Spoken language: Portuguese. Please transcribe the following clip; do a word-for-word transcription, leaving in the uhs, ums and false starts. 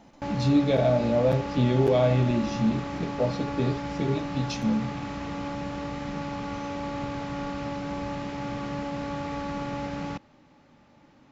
Diga a ela que eu a elegi e posso ter seu impeachment.